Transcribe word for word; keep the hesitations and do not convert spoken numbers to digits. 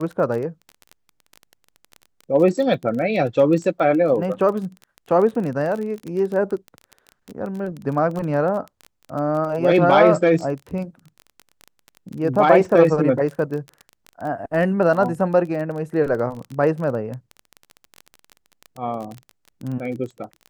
चौबीस का था ये। चौबीस में था नहीं यार, चौबीस से पहले नहीं होगा। चौबीस, चौबीस में नहीं था यार ये ये शायद, यार मेरे दिमाग में नहीं आ रहा। आ, ये वही था बाईस तेईस, आई थिंक, ये था बाईस बाईस का था, तेईस सॉरी में। बाईस का एंड में था ना, हाँ दिसंबर के एंड में, इसलिए लगा बाईस में था ये। हाँ हम्म। नहीं कुछ था।